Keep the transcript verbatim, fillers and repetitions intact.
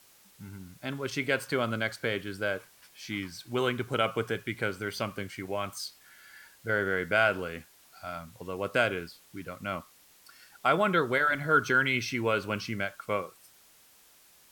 Mm-hmm. And what she gets to on the next page is that she's willing to put up with it because there's something she wants very, very badly. Um, although what that is, we don't know. I wonder where in her journey she was when she met Kvothe.